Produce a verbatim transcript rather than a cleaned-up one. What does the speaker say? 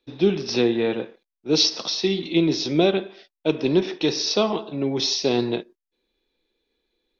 Teddu Lezzayer, d asteqsi i nezmer ad d-nefk ass-a n wussan.